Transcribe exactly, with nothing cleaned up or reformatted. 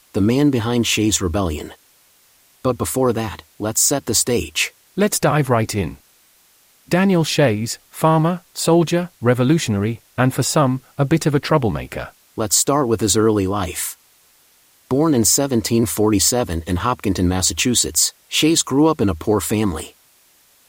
the man behind Shays' rebellion. But before that, let's set the stage. Let's dive right in. Daniel Shays, farmer, soldier, revolutionary, and for some, a bit of a troublemaker. Let's start with his early life. Born in seventeen forty-seven in Hopkinton, Massachusetts, Shays grew up in a poor family.